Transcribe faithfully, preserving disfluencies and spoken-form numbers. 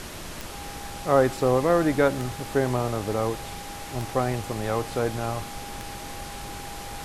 Alright, so I've already gotten a fair amount of it out. I'm prying from the outside now.